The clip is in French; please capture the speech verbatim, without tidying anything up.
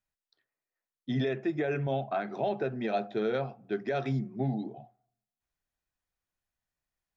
Il est également un grand admirateur de Gary Moore.